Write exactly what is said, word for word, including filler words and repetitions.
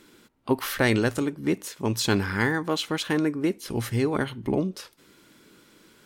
Ook vrij letterlijk wit, want zijn haar was waarschijnlijk wit of heel erg blond.